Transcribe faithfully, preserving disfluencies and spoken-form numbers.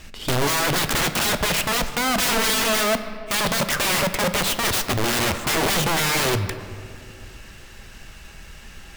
He immediately captured Maria and he tried to dismiss the matter from his mind.